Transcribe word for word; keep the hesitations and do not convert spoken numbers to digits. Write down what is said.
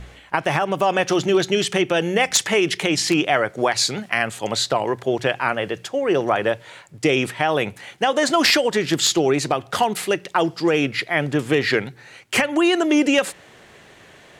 At the helm of our Metro's newest newspaper, Next Page K C, Eric Wesson, and former Star reporter and editorial writer Dave Helling. Now, there's no shortage of stories about conflict, outrage, and division. Can we in the media